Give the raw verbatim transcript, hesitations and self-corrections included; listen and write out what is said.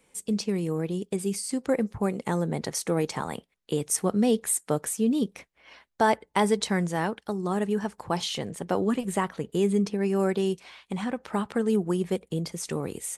Interiority is a super important element of storytelling. It's what makes books unique. But as it turns out, a lot of you have questions about what exactly is interiority and how to properly weave it into stories.